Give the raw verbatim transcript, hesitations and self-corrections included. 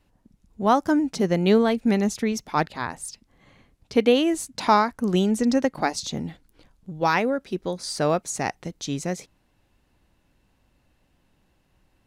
Welcome to the New Life Ministries podcast. Today's talk leans into the question, why were people so upset that Jesus